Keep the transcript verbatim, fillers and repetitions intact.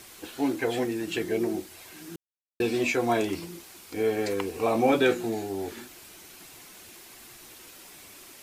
Spun că unii zice că nu devin și eu mai e, la modă cu